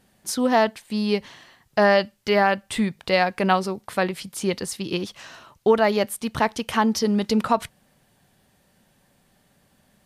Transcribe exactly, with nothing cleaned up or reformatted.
zuhört wie äh, der Typ, der genauso qualifiziert ist wie ich. Oder jetzt die Praktikantin mit dem Kopf.